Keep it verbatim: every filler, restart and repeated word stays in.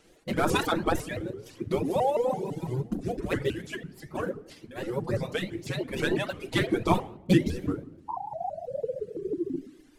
Et bien ça, ça me passionne. Donc, vous pourrez aimer YouTube, c'est cool. Et bien, je vais vous présenter une chaîne que j'admire depuis quelques temps, Big Jim.